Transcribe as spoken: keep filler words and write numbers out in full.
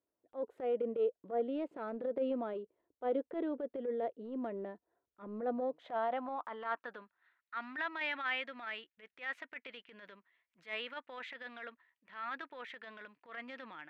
ഓക്സൈഡിന്റെ വലിയ സാന്ദ്രതയുമായി പരുക്ക രൂപത്തിലുള്ള ഈ മണ്ണ് അമ്ലമോ ക്ഷാരമോ അല്ലാത്തതും അമ്ലമയമായതുമായി വ്യത്യാസപ്പെട്ടിരിക്കുന്നതും ജൈവ പോഷകങ്ങളും ധാതുപോഷകങ്ങളും കുറഞ്ഞതുമാണ്.